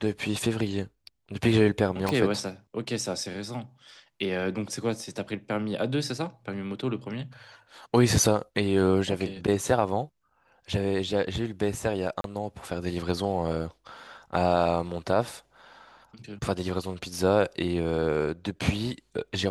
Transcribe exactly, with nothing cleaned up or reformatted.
Depuis février. Depuis que j'ai eu le permis, Ok, en ouais, fait. ça, ok, c'est assez récent. Et euh, donc, c'est quoi? C'est t'as pris le permis A deux, c'est ça? Permis moto, le premier? Oui, c'est ça. Et euh, j'avais le Ok. B S R avant. J'avais, j'ai j'ai eu le B S R il y a un an pour faire des livraisons euh, à mon taf, Ok. pour faire des livraisons de pizza. Et euh, depuis, euh, j'ai